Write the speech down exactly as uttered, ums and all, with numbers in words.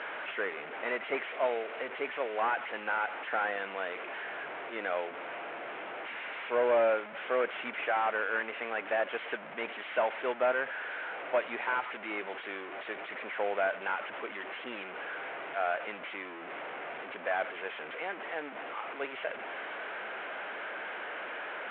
frustrating, and it takes a it takes a lot to not try and like, you know, throw a throw a cheap shot or, or anything like that just to make yourself feel better. But you have to be able to to, to control that, not to put your team uh, into into bad positions. And and like you said,